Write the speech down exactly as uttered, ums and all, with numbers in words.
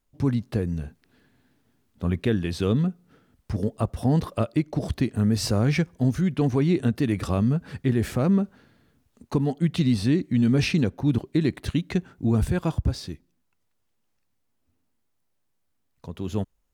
métropolitaines, dans lesquelles les hommes pourront apprendre à écourter un message en vue d'envoyer un télégramme, et les femmes comment utiliser une machine à coudre électrique ou un fer à repasser. Quant aux enfants,